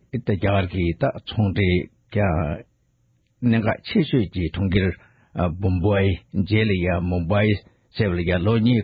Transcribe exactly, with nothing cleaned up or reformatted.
이때 자르기다 총대 क्या नेगा छेशे जी ठोंगिर मुंबई जेलिया मुंबई सेवलिया लोनी